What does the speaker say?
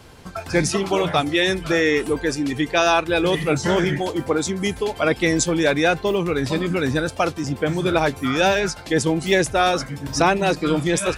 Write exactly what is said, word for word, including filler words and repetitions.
ser símbolo también de lo que significa darle al otro, al prójimo, y por eso invito para que en solidaridad todos los florencianos y florencianas participemos de las actividades, que son fiestas sanas, que son fiestas